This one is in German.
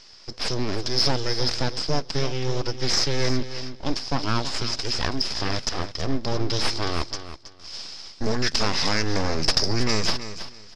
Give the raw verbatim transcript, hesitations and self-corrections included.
in dieser Legislaturperiode geschehen und voraussichtlich am Freitag im Bundesrat. Monika Heinold, Grüne.